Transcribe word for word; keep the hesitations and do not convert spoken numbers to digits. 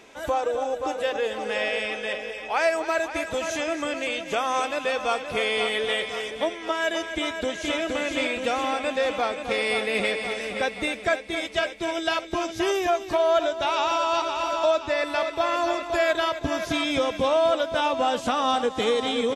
फारूक जरनैल ओए उमर दी दुश्मनी जान ले बखेले, उमर दी दुश्मनी जान ले बखेले। कदी कदी जदू लब सी खोलदा ओदे लब्बां ते रब सी बोलदा वा शान तेरी